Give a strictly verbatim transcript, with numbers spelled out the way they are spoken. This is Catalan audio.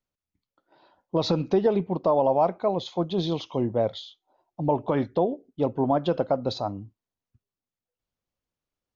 La centella li portava a la barca les fotges i els collverds, amb el coll tou i el plomatge tacat de sang.